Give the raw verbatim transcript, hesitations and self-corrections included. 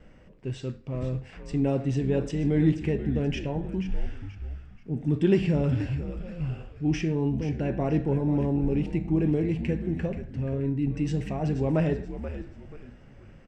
Deshalb äh, sind auch diese W R C-Möglichkeiten da entstanden. Und natürlich, äh, Wushi und, und Thai Baribo haben, haben richtig gute Möglichkeiten gehabt. Äh, in, in dieser Phase waren wir halt